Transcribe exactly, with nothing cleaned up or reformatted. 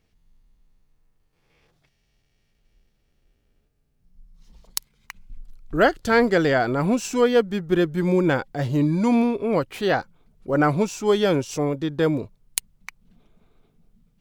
Rectangle a n'ahosuo yɛ bibire bi mu na ahennum nwɔtwe a wɔn ahosuo yɛ nson deda mu.